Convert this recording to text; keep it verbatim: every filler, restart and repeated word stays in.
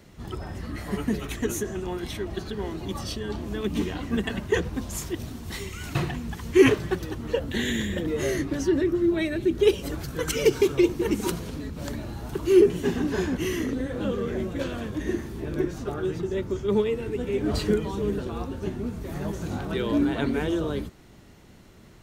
Kasi ano na trip kasi mo dito siya na hindi Kasi nag-uwi na the gate. Oh my god. Kasi nag-uwi na the gate. Yo, imagine like